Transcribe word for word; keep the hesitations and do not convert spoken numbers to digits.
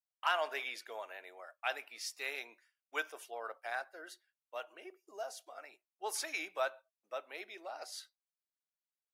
I don't think he's going anywhere. I think he's staying with the Florida Panthers, but maybe less money. We'll see, but but maybe less.